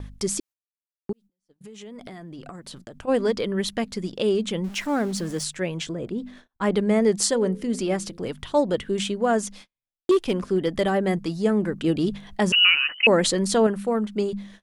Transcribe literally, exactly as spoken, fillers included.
deceit, weakness of vision, and the arts of the toilet in respect to the age and charms of this strange lady, I demanded so enthusiastically of Talbot who she was, he concluded that I meant the younger beauty, as a course, and so informed me,